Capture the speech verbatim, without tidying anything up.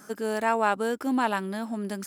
लोगो रावआबो गोमालांनो हमदोंसै।